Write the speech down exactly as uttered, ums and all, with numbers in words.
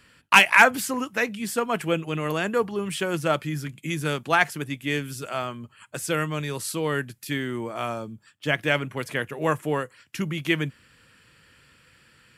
I absolutely thank you so much. When when Orlando Bloom shows up, he's a, he's a blacksmith. He gives um, a ceremonial sword to um, Jack Davenport's character, or for to be given.